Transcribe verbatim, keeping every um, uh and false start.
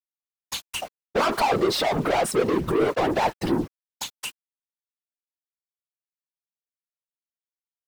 One cow dey chop grass wey dey grow under tree.